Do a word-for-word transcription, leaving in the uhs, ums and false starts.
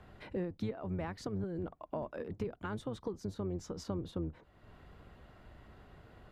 øh, giver opmærksomheden og øh, det grænseoverskridelsen som, som, som